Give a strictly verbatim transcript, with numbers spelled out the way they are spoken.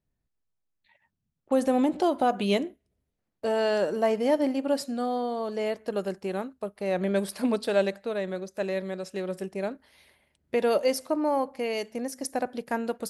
Pues de momento va bien. Eh, la idea del libro es no leértelo del tirón, porque a mí me gusta mucho la lectura y me gusta leerme los libros del tirón, pero es como que tienes que estar aplicando pues